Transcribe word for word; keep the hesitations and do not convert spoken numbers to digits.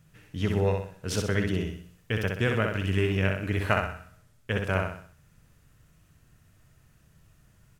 Его заповедей. Это первое определение греха. Это